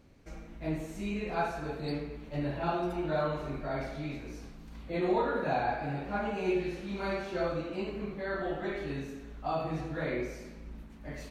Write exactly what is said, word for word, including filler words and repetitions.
and seated us with him in the heavenly realms in Christ Jesus, in order that in the coming ages he might show the incomparable riches of his grace